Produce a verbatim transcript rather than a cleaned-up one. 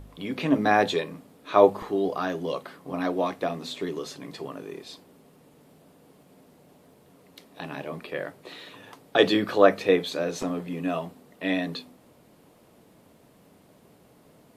You can imagine how cool I look when I walk down the street listening to one of these. And I don't care. I do collect tapes, as some of you know, and